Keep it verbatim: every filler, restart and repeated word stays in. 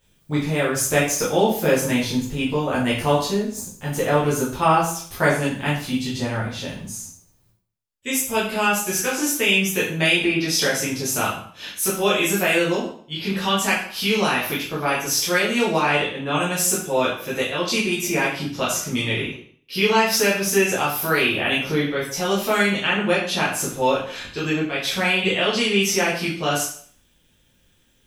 We pay our respects to all First Nations people and their cultures, and to elders of past, present, and future generations. This podcast discusses themes that may be distressing to some. Support is available. You can contact Q-Life, which provides Australia-wide anonymous support for the L G B T I Q plus community. Q-Life services are free and include both telephone and web chat support delivered by trained L G B T I Q plus